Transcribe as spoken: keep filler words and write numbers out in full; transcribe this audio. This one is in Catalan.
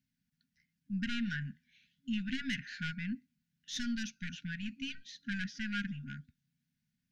Bremen i Bremerhaven són dos ports marítims a la seva riba.